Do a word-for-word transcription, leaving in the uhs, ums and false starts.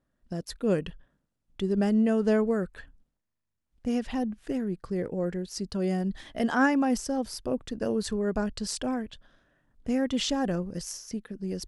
That's good. Do the men know their work? They have had very clear orders, citoyenne, and I myself spoke to those who were about to start. They are to shadow, as secretly as